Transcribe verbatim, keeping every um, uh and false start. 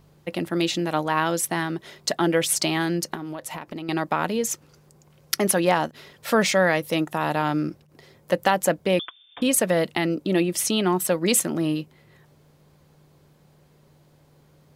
like information that allows them to understand um, what's happening in our bodies. And so, yeah, for sure, I think that um, that that's a big piece of it. And, you know, you've seen also recently